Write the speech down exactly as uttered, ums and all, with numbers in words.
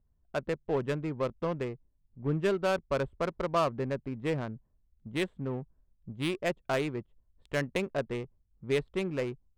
ਅਤੇ ਭੋਜਨ ਦੀ ਵਰਤੋਂ ਦੇ ਗੁੰਝਲਦਾਰ ਪਰਸਪਰ ਪ੍ਰਭਾਵ ਦੇ ਨਤੀਜੇ ਹਨ, ਜਿਸ ਨੂੰ ਜੀ ਐੱਚ ਆਈ ਵਿੱਚ ਸਟੰਟਿੰਗ ਅਤੇ ਵੇਸਟਿੰਗ ਲਈ